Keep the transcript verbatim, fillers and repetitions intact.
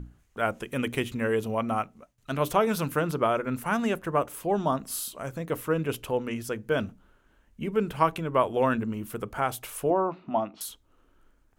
at the in the kitchen areas and whatnot. And I was talking to some friends about it, and finally, after about four months, I think a friend just told me, he's like, Ben, you've been talking about Lauren to me for the past four months,